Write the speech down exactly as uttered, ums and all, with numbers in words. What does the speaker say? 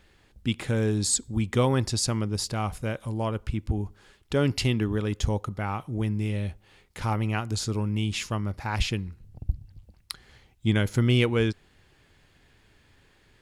because we go into some of the stuff that a lot of people don't tend to really talk about when they're carving out this little niche from a passion. You know, for me, it was